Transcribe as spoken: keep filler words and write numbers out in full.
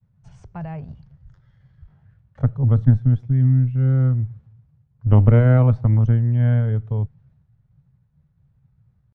spadají? Tak obecně si myslím, že dobré, ale samozřejmě je to